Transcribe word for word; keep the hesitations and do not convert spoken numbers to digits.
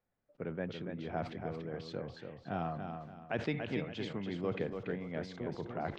but eventually you have to go there. So um, I think, you know, just when we look at bringing a scope of practice